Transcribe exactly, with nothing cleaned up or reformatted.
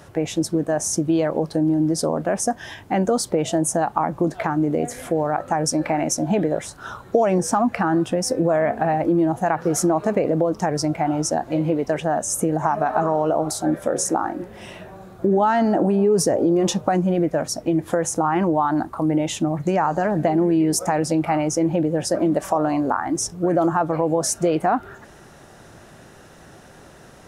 patients with uh, severe autoimmune disorders, and those patients uh, are good candidates for uh, tyrosine kinase inhibitors. Or in some countries where uh, immunotherapy is not available, tyrosine kinase uh, inhibitors uh, still have a, a role also in first line. When we use uh, immune checkpoint inhibitors in first line, one combination or the other, then we use tyrosine kinase inhibitors in the following lines. We don't have robust data